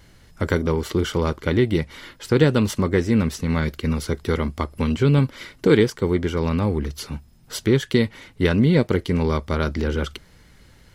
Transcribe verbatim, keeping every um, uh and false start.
А когда услышала от коллеги, что рядом с магазином снимают кино с актером Пак Вон Джуном, то резко выбежала на улицу. В спешке Ян Ми опрокинула аппарат для жарки